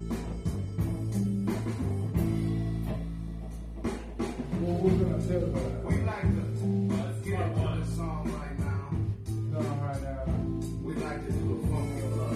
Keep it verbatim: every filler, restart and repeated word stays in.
What we're gonna tell you about? We like to let's get on this song right now. No, right now. We like to do a funky love.